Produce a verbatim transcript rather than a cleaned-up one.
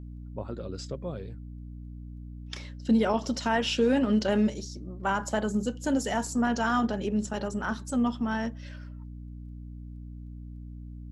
war halt alles dabei. Das finde ich auch total schön und ähm, ich war zwanzig siebzehn das erste Mal da und dann eben zwanzig achtzehn nochmal.